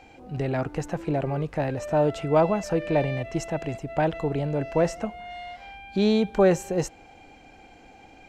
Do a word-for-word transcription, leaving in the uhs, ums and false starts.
de la Orquesta Filarmónica del Estado de Chihuahua, soy clarinetista principal cubriendo el puesto y pues